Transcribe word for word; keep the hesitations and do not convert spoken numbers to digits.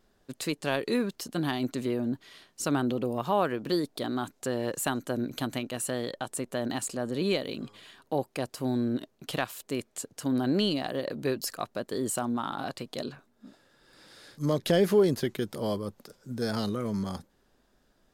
Du twittrar ut den här intervjun som ändå då har rubriken att eh, Centern kan tänka sig att sitta i en S-ledd regering och att hon kraftigt tonar ner budskapet i samma artikel. Man kan ju få intrycket av att det handlar om att